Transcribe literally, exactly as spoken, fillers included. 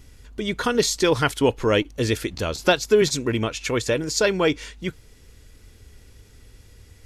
but you kind of still have to operate as if it does. That's there isn't really much choice there. And in the same way, you